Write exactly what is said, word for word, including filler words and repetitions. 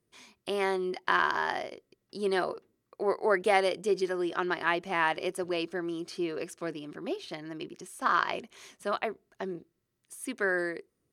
and, uh, you know, or, or get it digitally on my iPad, it's a way for me to explore the information and then maybe decide. So I, I'm super